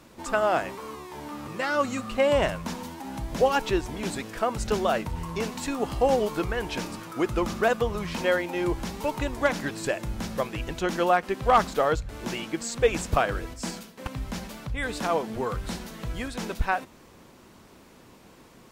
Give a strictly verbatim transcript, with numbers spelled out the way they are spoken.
time. Now you can. Watch as music comes to life in two whole dimensions with the revolutionary new book and record set from the Intergalactic Rockstars League of Space Pirates. Here's how it works. Using the patent